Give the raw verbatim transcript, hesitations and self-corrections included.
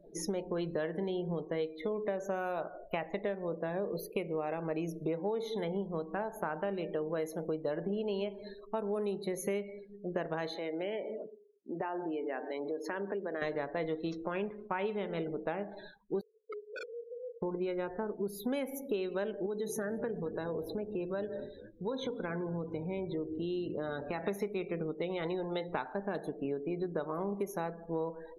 इसमें कोई दर्द नहीं होता, एक छोटा सा कैथेटर होता है, उसके द्वारा मरीज़ बेहोश नहीं होता, सादा लेटा हुआ, इसमें कोई दर्द ही नहीं है, और वो नीचे से गर्भाशय में डाल दिए जाते हैं। जो सैंपल बनाया जाता है जो कि पॉइंट फाइव एम एल होता है, उस छोड़ दिया जाता है, और उसमें केवल वो जो सैंपल होता है उसमें केवल वो शुक्राणु होते हैं जो कि कैपेसिटेटेड होते हैं, यानी उनमें ताकत आ चुकी होती है, जो दवाओं के साथ वो